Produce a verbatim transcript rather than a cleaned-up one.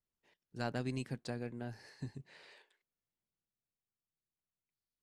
ज़्यादा भी नहीं खर्चा करना।